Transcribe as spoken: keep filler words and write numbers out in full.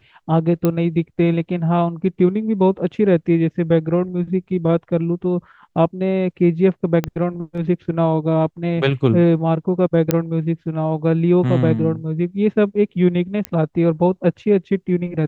आगे तो नहीं दिखते, लेकिन हाँ उनकी ट्यूनिंग भी बहुत अच्छी रहती है। जैसे बैकग्राउंड म्यूजिक की बात कर लूँ तो आपने केजीएफ का बैकग्राउंड म्यूजिक सुना होगा, आपने बिल्कुल। ए, मार्को का बैकग्राउंड म्यूजिक सुना होगा, लियो का बैकग्राउंड हम्म। म्यूजिक, ये सब एक यूनिकनेस लाती है और बहुत अच्छी अच्छी ट्यूनिंग रहती